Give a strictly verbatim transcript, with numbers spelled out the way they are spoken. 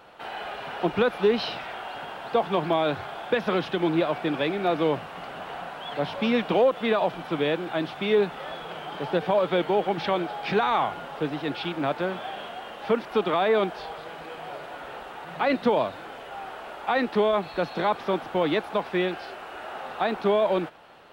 Und plötzlich doch noch mal bessere Stimmung hier auf den Rängen. Also das Spiel droht wieder offen zu werden. Ein Spiel, das der VfL Bochum schon klar für sich entschieden hatte. fünf zu drei und ein Tor. Ein Tor, das Trabzonspor jetzt noch fehlt. Ein Tor und